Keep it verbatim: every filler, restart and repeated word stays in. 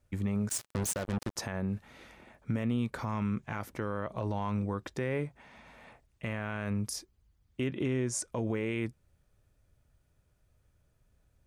evenings from seven to ten. Many come after a long workday, and it is a way